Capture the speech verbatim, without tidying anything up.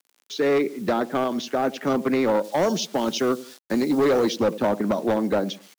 say dot com Scotch Company, our arms sponsor, and we always love talking about long guns.